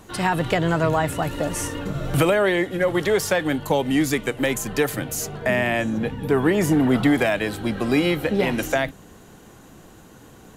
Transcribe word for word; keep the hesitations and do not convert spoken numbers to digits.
to have it get another life like this. Valeria, you know, we do a segment called Music That Makes a Difference. And the reason we do that is we believe yes. in the fact